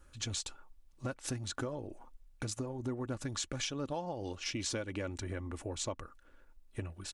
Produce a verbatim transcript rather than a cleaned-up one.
Just let things go, as though there were nothing special at all, she said again to him before supper, in a whisper.